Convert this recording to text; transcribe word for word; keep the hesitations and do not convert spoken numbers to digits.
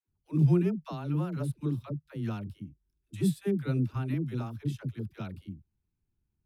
انہوں نے پالوا رسم الخط تیار کی، جس سے گرنتھا نے بالآخر شکل اختیار کی۔